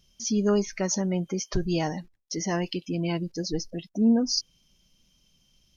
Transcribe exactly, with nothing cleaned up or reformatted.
Ha sido escasamente estudiada. Se sabe que tiene hábitos vespertinos.